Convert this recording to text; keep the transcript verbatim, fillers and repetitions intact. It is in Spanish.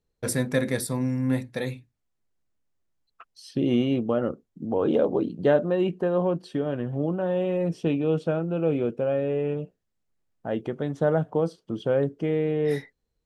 center que son un estrés. Sí, bueno, voy a, voy, ya me diste dos opciones. Una es seguir usándolo y otra es, hay que pensar las cosas. Tú sabes que